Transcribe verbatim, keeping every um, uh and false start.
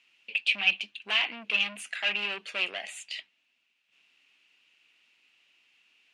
to my Latin dance cardio playlist.